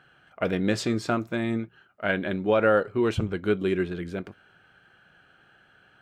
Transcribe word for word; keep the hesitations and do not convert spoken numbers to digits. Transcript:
Are they missing something? And and what are who are some of the good leaders that exemplify?